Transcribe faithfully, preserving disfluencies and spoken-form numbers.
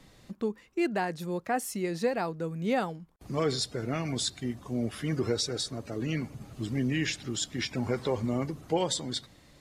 e da Advocacia Geral da União. Nós esperamos que, com o fim do recesso natalino, os ministros que estão retornando possam